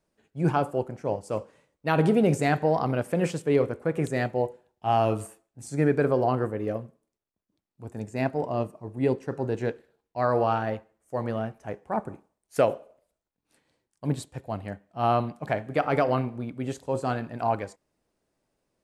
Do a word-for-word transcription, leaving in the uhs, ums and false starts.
You have full control. So now to give you an example, I'm going to finish this video with a quick example of, this is going to be a bit of a longer video, with an example of a real triple digit R O I formula type property. So let me just pick one here. Um, okay, we got, I got one we, we just closed on in, in August.